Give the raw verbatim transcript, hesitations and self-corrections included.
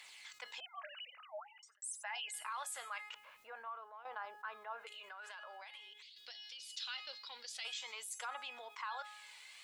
The people into the space, Alison, like, you're not alone. I, I know that you know that already, but this type of conversation is going to be more palatable.